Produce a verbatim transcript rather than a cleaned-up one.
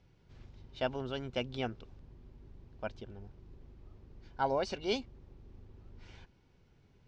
Сейчас будем звонить агенту квартирному. Алло, Сергей?